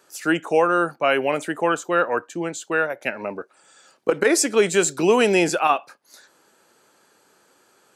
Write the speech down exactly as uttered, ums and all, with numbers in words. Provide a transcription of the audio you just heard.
three quarter by one and three quarter square or two inch square, I can't remember. But basically just gluing these up.